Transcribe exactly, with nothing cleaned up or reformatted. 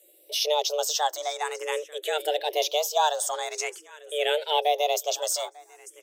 Çin'e açılması şartıyla ilan edilen iki haftalık ateşkes yarın sona erecek. İran A B D restleşmesi.